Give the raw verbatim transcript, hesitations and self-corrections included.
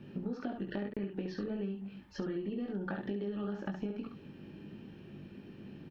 busca aplicar el peso de la ley sobre el líder de un cártel de drogas asiático